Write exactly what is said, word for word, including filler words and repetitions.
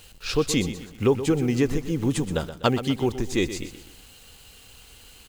শচীন, লোকজন নিজে থেকেই বুঝুক না আমি কি করতে চেয়েছি।